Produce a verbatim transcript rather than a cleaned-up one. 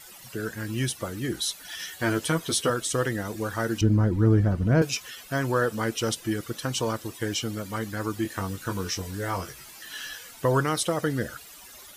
and use by use, and attempt to start sorting out where hydrogen might really have an edge and where it might just be a potential application that might never become a commercial reality. But we're not stopping there.